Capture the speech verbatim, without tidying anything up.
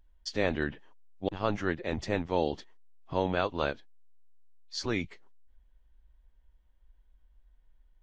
Standard, one hundred ten volt, home outlet. Sleek.